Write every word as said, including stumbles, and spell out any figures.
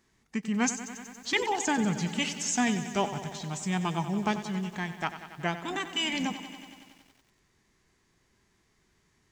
できます。辛坊さんの直筆サインと私増山が本番中に書いた落書き入りの